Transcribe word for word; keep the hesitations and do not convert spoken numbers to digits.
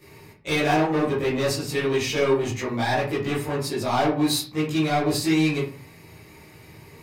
And I don't know that they necessarily show as dramatic a difference as I was thinking I was seeing.